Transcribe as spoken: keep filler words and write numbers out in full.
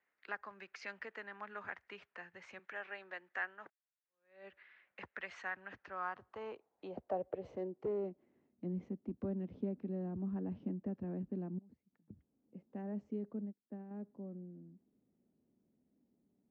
la convicción que tenemos los artistas de siempre reinventarnos para poder expresar nuestro arte y estar presente en ese tipo de energía que le damos a la gente a través de la música. Estar así de conectada con,